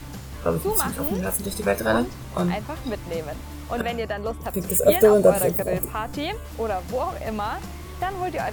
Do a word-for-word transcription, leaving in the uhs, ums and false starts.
glaube ich, ziemlich offen lassen durch die Welt renne. Und einfach mitnehmen. Und wenn ihr dann Lust habt zu spielen auf eurer Grillparty oder wo auch immer, dann holt ihr euch